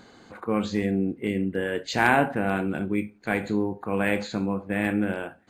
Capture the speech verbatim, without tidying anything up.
of course, in, in the chat, and, and we try to collect some of them uh,